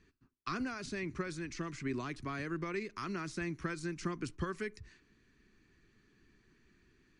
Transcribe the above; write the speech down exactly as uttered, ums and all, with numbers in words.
I'm not saying President Trump should be liked by everybody. I'm not saying President Trump is perfect.